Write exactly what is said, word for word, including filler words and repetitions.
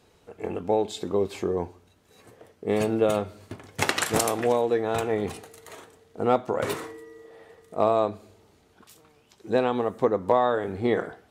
and the bolts to go through. And uh, now I'm welding on a an upright. Uh, then I'm going to put a bar in here.